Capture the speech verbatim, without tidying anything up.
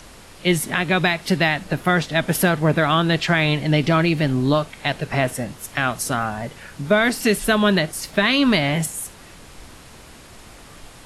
is, I go back to that, the first episode where they're on the train and they don't even look at the peasants outside, versus someone that's famous